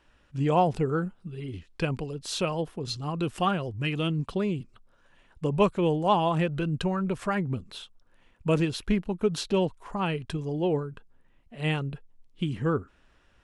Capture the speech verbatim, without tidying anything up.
The altar, the temple itself, was now defiled, made unclean. The book of the law had been torn to fragments, but his people could still cry to the Lord, and he heard.